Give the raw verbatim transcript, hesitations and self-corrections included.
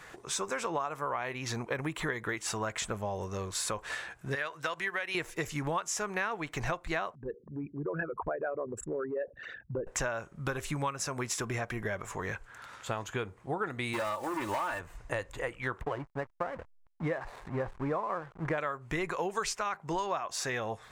So there's a lot of varieties, and, and we carry a great selection of all of those. So they'll they'll be ready. If, if you want some now, we can help you out, but we, we don't have it quite out on the floor yet. But uh, but if you wanted some, we'd still be happy to grab it for you. Sounds good. We're going to be uh, we're going to be live at, at your place next Friday. Yes, yes, we are. We've got our big overstock blowout sale